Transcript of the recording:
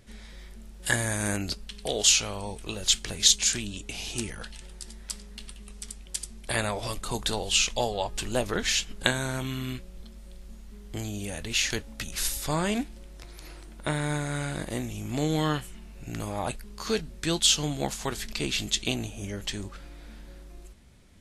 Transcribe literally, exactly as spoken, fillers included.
And also let's place three here. And I'll hook those all up to levers. Um, yeah, this should be fine. Uh, any more? No, I could build some more fortifications in here to